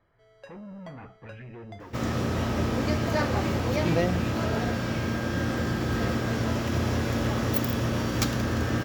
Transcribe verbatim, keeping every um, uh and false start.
Fou nomenat president del... Bé.